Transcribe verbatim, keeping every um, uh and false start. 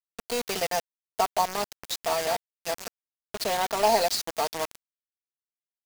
tyypillinen tapa matkustaa ja, ja usein aika lähelle suuntautuva